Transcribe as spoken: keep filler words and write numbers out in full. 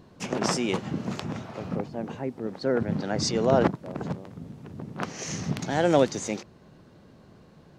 really see it. But of course, I'm hyper observant and I see a lot of stuff, so I don't know what to think.